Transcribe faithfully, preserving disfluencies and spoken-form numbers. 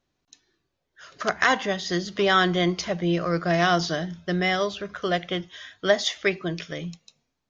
For addresses beyond Entebbe or Gayaza, the mails were collected less frequently.